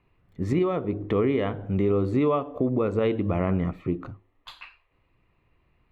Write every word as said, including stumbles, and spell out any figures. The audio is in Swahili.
Ziwa Victoria ndilo ziwa kubwa zaidi barani Afrika.